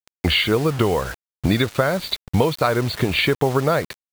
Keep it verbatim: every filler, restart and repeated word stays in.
Shill Adore. Need it fast? Most items can ship overnight.